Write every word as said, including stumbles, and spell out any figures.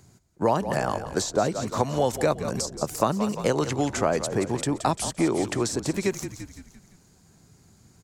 Right now, the state and Commonwealth governments are funding eligible tradespeople to upskill to a certificate